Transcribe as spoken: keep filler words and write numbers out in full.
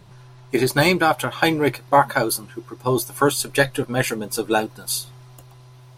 It is named after Heinrich Barkhausen, who proposed the first subjective measurements of loudness.